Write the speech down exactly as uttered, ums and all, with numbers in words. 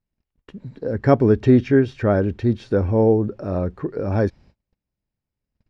a couple of teachers try to teach the whole uh, high